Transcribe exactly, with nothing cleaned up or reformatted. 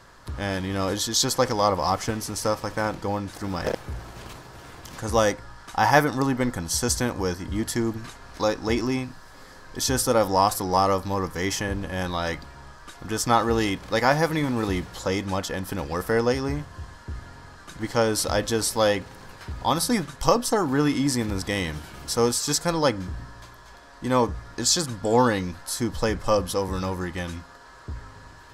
And you know, it's, it's just like a lot of options and stuff like that going through my, because like I haven't really been consistent with YouTube like lately. It's just that I've lost a lot of motivation, and like I'm just not really, like I haven't even really played much Infinite Warfare lately, because I just like, honestly, pubs are really easy in this game, so it's just kind of like, you know, it's just boring to play pubs over and over again.